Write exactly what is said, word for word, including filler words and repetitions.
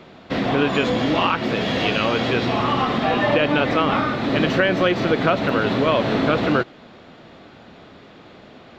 because it just locks it, you know, it's just dead nuts on. And it translates to the customer as well, because the customer